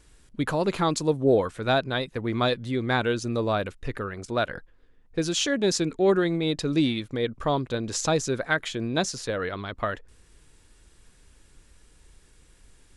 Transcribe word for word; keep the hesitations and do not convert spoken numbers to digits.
We called a council of war for that night that we might view matters in the light of Pickering's letter. His assuredness in ordering me to leave made prompt and decisive action necessary on my part.